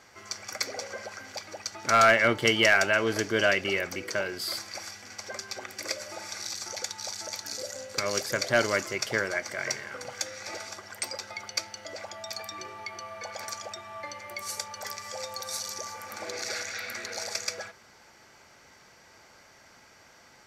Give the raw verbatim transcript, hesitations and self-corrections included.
Uh, okay, yeah, that was a good idea, because... Well, except how do I take care of that guy now?